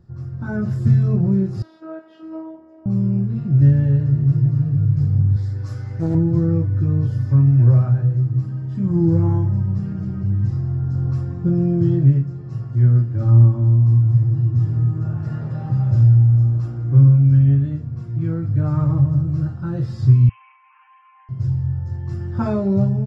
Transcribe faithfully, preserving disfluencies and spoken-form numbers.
I'm filled with such loneliness. The world goes from right to wrong the minute you're gone. The minute you're gone, I see how long